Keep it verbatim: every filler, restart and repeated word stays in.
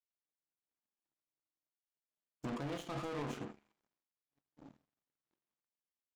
Ну, конечно, хороший.